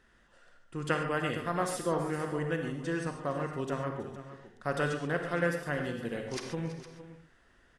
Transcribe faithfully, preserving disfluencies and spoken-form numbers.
두 장관이 하마스가 억류하고 있는 인질 석방을 보장하고 가자 지구내 팔레스타인인들의 고통